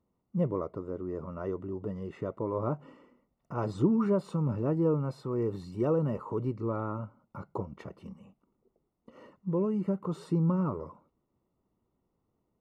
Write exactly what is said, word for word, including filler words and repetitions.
Nebola to veru jeho najobľúbenejšia poloha a s úžasom hľadel na svoje vzdialené chodidlá a končatiny. Bolo ich akosi málo.